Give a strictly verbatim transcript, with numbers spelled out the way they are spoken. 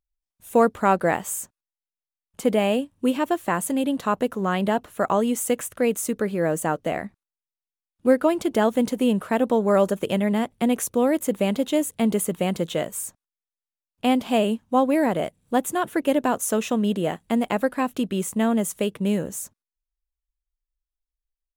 For progress. Today, we have a fascinating topic lined up for all you sixth grade superheroes out there. We're going to delve into the incredible world of the internet and explore its advantages and disadvantages. And hey, while we're at it, let's not forget about social media and the ever-crafty beast known as fake news.